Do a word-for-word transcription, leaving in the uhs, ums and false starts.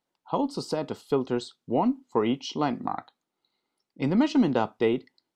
holds a set of filters, one for each landmark. In the measurement update,